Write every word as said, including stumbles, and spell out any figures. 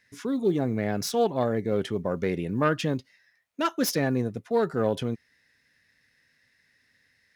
frugal young man sold Arago to a Barbadian merchant, notwithstanding that the poor girl to